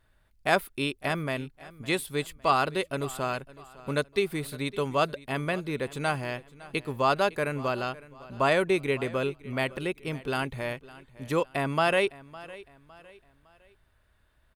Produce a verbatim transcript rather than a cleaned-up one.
ਐੱਫਈਐੱਮਐਨ, ਜਿਸ ਵਿੱਚ ਭਾਰ ਦੇ ਅਨੁਸਾਰ ਉਨੱਤੀ ਫ਼ੀਸਦੀ ਤੋਂ ਵੱਧ ਐੱਮਐਨ ਦੀ ਰਚਨਾ ਹੈ, ਇੱਕ ਵਾਅਦਾ ਕਰਨ ਵਾਲਾ ਬਾਇਓਡੀਗ੍ਰੇਡੇਬਲ ਮੈਟਲਿਕ ਇੰਪਲਾਂਟ ਹੈ ਜੋ ਐੱਮਆਰਆਈ